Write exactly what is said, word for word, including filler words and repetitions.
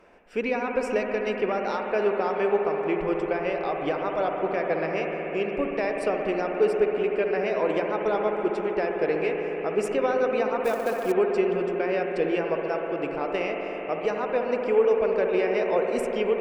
फिर यहाँ पे सिलेक्ट करने के बाद आपका जो काम है वो कंप्लीट हो चुका है। अब यहाँ पर आपको क्या करना है, इनपुट टाइप समथिंग, आपको इस पर क्लिक करना है और यहाँ पर आप, आप कुछ भी टाइप करेंगे। अब इसके बाद अब यहाँ पे आपका कीवर्ड चेंज हो चुका है। अब चलिए हम अपना आपको दिखाते हैं। अब यहाँ पे हमने कीवर्ड ओपन कर लिया है और इस कीवर्ड